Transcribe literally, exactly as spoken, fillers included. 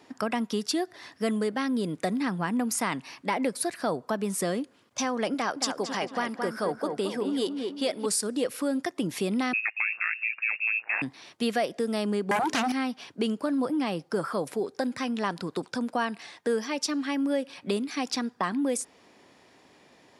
có đăng ký trước, gần mười ba nghìn tấn hàng hóa nông sản đã được xuất khẩu qua biên giới. Theo lãnh đạo Chi cục Hải quan Cửa khẩu Quốc tế Hữu Nghị, hiện một số địa phương các tỉnh phía Nam. Vì vậy, từ ngày mười bốn tháng hai, bình quân mỗi ngày cửa khẩu phụ Tân Thanh làm thủ tục thông quan từ hai trăm hai mươi đến hai trăm tám mươi